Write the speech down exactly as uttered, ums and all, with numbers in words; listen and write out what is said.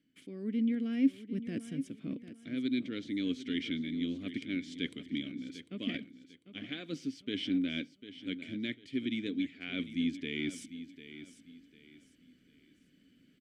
forward in your life with that sense of hope. I have an interesting illustration, and you'll have to kind of stick with me on this. Okay. But I have a suspicion that the connectivity that we have these days